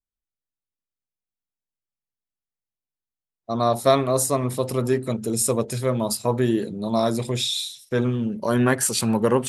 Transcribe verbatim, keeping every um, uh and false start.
انا فعلا اصلا الفتره دي كنت لسه بتفق مع اصحابي ان انا عايز اخش فيلم اي ماكس عشان ما جربتش